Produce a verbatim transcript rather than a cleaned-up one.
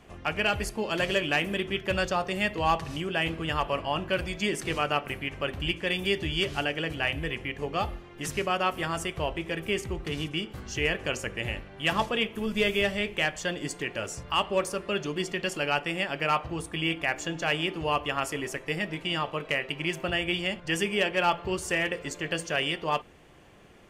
अगर आप इसको अलग अलग लाइन में रिपीट करना चाहते हैं तो आप न्यू लाइन को यहाँ पर ऑन कर दीजिए। इसके बाद आप रिपीट पर क्लिक करेंगे तो ये अलग अलग लाइन में रिपीट होगा। इसके बाद आप यहाँ से कॉपी करके इसको कहीं भी शेयर कर सकते हैं। यहाँ पर एक टूल दिया गया है कैप्शन स्टेटस। आप व्हाट्सएप पर जो भी स्टेटस लगाते हैं, अगर आपको उसके लिए कैप्शन चाहिए तो वो आप यहाँ से ले सकते हैं। देखिए यहाँ पर कैटेगरीज बनाई गई है, जैसे कि अगर आपको सैड स्टेटस चाहिए तो आप